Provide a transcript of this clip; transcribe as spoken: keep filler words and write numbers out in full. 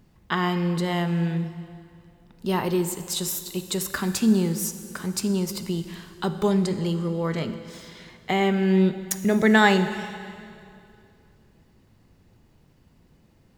And um, yeah, it is. It's just it just continues continues to be abundantly rewarding. Um, number nine.